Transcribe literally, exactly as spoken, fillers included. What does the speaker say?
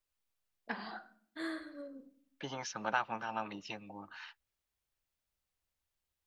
啊，毕竟什么大风大浪没见过。